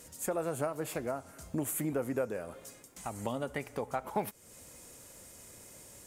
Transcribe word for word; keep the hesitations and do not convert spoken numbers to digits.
se ela já já vai chegar no fim da vida dela. A banda tem que tocar com